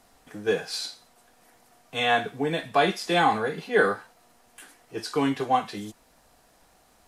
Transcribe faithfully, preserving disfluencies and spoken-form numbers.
this. And when it bites down right here, it's going to want to